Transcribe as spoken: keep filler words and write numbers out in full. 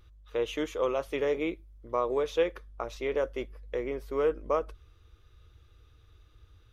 Jesus Olaziregi Baguesek hasieratik egin zuen bat